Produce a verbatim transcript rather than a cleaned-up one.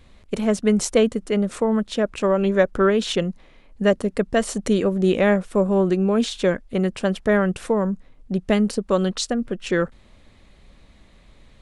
It has been stated in a former chapter on evaporation that the capacity of the air for holding moisture in a transparent form depends upon its temperature.